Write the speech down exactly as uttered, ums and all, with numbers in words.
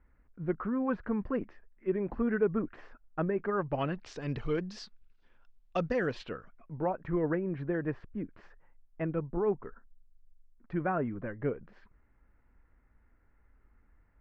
The crew was complete. It included a booth, a maker of bonnets and hoods, a barrister brought to arrange their disputes, and a broker to value their goods.